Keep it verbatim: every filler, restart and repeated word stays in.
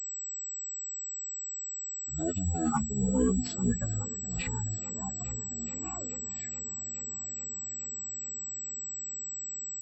Another notable role for the films in Flight was Alice.